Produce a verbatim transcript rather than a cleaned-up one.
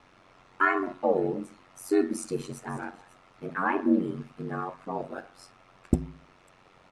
I'm an old, superstitious adult, and I believe in our proverbs.